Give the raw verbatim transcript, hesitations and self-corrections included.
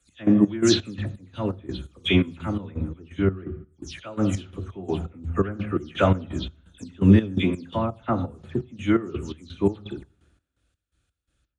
became the wearisome technicalities of beam panelling of a jury, with challenges for cause and peremptory challenges, until nearly the entire panel of fifty jurors was exhausted.